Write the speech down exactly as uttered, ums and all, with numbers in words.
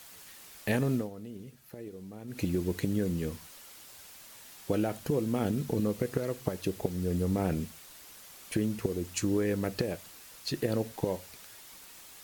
En ononi fairo man kiyubo ki nyonyo. Walak tuol man onope twero pacho kom nyonyo man. Chwiny tuolo chue matek, chi en okok.